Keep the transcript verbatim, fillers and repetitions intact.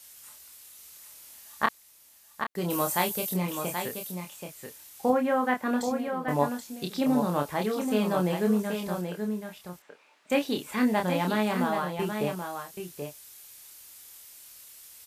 秋にも最適な季節、紅葉が楽しめるのも生き物の多様性の恵みの一つ。ぜひ三田の山々は歩いて